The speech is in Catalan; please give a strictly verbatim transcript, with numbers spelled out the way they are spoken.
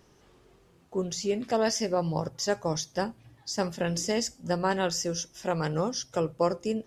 Conscient que la seva mort s'acosta, sant Francesc demana als seus framenors que el portin